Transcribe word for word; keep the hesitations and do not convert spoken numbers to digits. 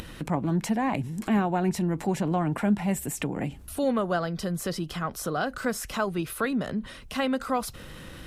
The problem today. Our Wellington reporter Lauren Crimp has the story. Former Wellington City Councillor Chris Kelvey-Freeman came across